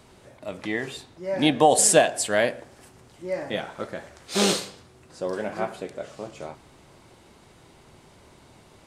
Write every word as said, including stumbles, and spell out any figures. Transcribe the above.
of gears. Yeah. You need both sets, right? Yeah. Yeah, okay. So we're gonna have to take that clutch off.